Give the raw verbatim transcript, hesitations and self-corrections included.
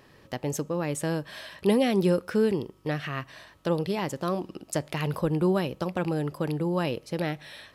แต่เป็นซูเปอร์ไวเซอร์เนื้องานเยอะขึ้นนะคะตรงที่อาจจะต้องจัดการคนด้วยต้องประเมินคนด้วยใช่ไหม